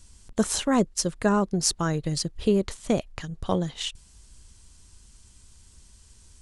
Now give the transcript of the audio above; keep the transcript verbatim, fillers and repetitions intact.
The threads of garden spiders appeared thick and polished.